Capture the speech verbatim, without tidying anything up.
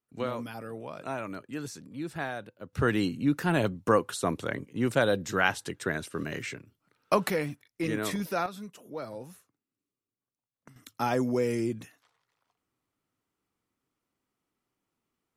well, no matter what. I don't know. You listen, you've had a pretty, you kind of broke something. You've had a drastic transformation. Okay. In you know? two thousand twelve, I weighed